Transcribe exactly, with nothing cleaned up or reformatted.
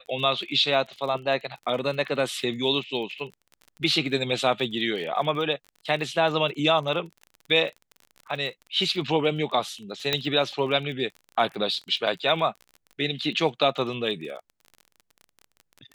ondan sonra iş hayatı falan derken arada ne kadar sevgi olursa olsun bir şekilde de mesafe giriyor ya. Ama böyle kendisini her zaman iyi anlarım ve hani hiçbir problem yok aslında. Seninki biraz problemli bir arkadaşlıkmış belki ama benimki çok daha tadındaydı ya.